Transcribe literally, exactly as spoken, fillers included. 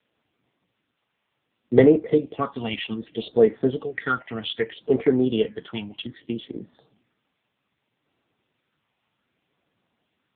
Many pig populations display physical characteristics intermediate between the two species.